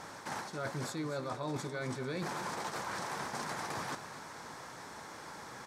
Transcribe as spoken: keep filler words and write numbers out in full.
so I can see where the holes are going to be.